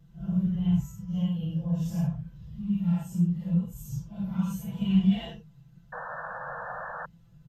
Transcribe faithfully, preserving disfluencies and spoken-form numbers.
over the next decade or so. We've got some goats across the canyon.